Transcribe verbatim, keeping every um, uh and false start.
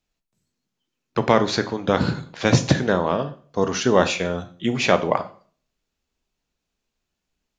"Po paru sekundach westchnęła, poruszyła się i usiadła."